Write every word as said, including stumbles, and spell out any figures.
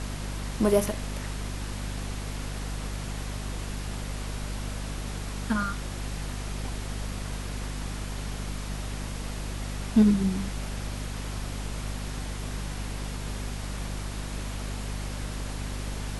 मुझे ऐसा लगता है। हाँ। हम्म।